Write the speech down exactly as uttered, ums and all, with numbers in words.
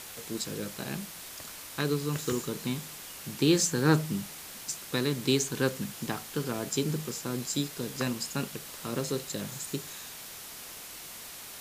पूछा जाता है। आइए दोस्तों हम शुरू करते हैं। देश रत्न, पहले देश रत्न डॉक्टर राजेंद्र प्रसाद जी का जन्म सन अठारह सौ चौरासी